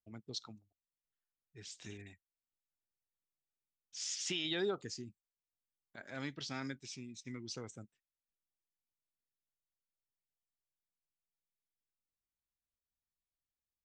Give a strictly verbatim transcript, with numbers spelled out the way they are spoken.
momentos como, este, sí, yo digo que sí. A, a mí personalmente sí, sí me gusta bastante.